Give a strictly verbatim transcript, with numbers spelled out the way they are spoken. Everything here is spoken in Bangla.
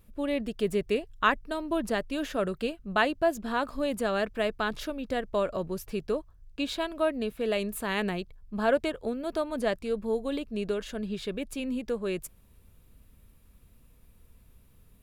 পুরের দিকে যেতে আট নম্বর জাতীয় সড়কে বাইপাস ভাগ হয়ে যাওয়ার প্রায় পাঁচশো মিটার পর অবস্থিত কিষাণগড় নেফেলাইন সায়ানাইট ভারতের অন্যতম জাতীয় ভৌগোলিক নিদর্শন হিসেবে চিহ্নিত হয়েছে।